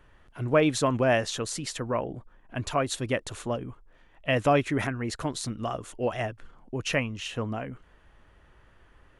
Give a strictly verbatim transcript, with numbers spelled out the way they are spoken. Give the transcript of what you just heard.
And waves on wares shall cease to roll, and tides forget to flow, ere thy true Henry's constant love, or ebb, or change shall know.